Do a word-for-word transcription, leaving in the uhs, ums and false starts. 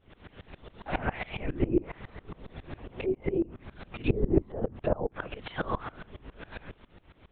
uh, heavy, easy, easy set belt, I could tell.